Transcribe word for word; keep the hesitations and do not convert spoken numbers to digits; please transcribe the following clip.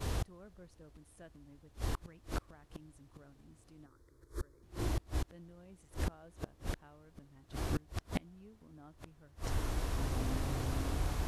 The door burst open suddenly with great crackings and groanings. Do not be afraid. The noise is caused by the power of the magic root, and you will not be hurt.